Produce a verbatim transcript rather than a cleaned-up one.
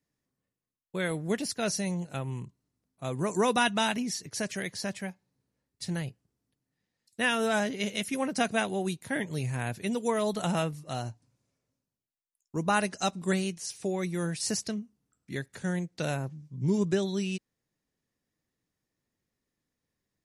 where we're discussing um, uh, ro- robot bodies, et cetera, et cetera, tonight. Now, uh, if you want to talk about what we currently have in the world of uh, robotic upgrades for your system, your current uh, movability,